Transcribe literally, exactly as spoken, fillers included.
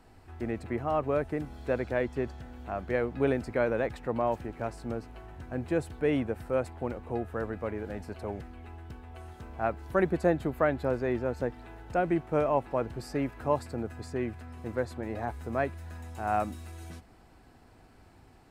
You need to be hard-working, dedicated, uh, be willing to go that extra mile for your customers, and just be the first point of call for everybody that needs a tool. Uh, for any potential franchisees, I would say don't be put off by the perceived cost and the perceived investment you have to make. Um,